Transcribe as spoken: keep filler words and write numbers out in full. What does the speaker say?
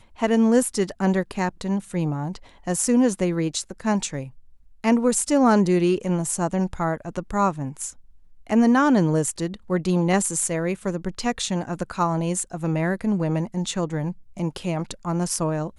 had enlisted under Captain Fremont as soon as they reached the country, and were still on duty in the southern part of the province, and the non-enlisted were deemed necessary for the protection of the colonies of American women and children encamped on the soil